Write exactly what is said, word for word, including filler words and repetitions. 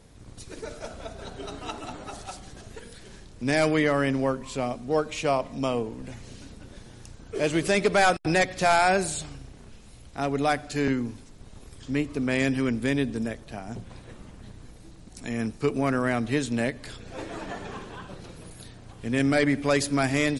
Now we are in workshop, workshop mode. As we think about neckties, I would like to meet the man who invented the necktie and put one around his neck. And then maybe place my hands